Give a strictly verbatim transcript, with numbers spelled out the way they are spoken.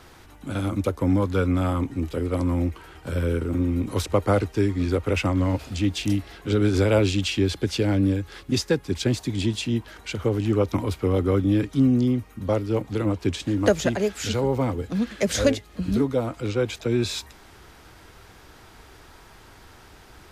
taką modę na tak zwaną ospa party, gdzie zapraszano dzieci, żeby zarazić je specjalnie. Niestety, część z tych dzieci przechodziła tą ospę łagodnie, inni bardzo dramatycznie i matki Dobrze, ale jak przy... żałowały. Mhm. Jak przychodzi... Druga rzecz to jest